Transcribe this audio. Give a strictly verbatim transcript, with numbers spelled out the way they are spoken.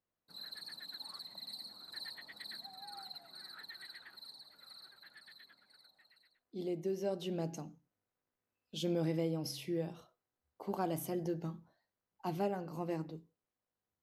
Il est deux heures du matin. Je me réveille en sueur, cours à la salle de bain, avale un grand verre d'eau.